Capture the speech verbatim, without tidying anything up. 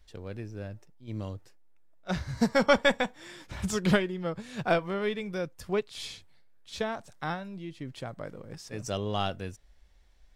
So what is that emote? That's a great emote. Uh, we're reading the Twitch chat and YouTube chat, by the way. So. It's a lot. There's